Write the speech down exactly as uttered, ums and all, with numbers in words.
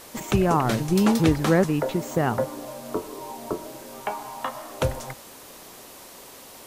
C R V is ready to sell.